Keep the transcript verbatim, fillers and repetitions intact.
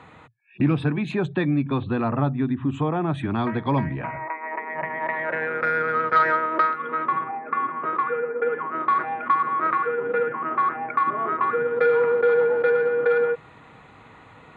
y los servicios técnicos de la Radiodifusora Nacional de Colombia.